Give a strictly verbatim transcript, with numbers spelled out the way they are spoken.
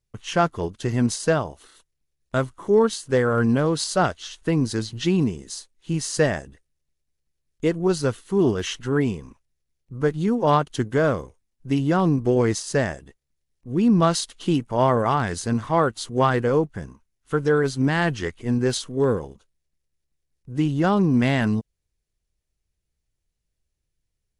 chuckled to himself. "Of course there are no such things as genies," he said. "It was a foolish dream. But you ought to go," the young boy said. "We must keep our eyes and hearts wide open, for there is magic in this world." The young man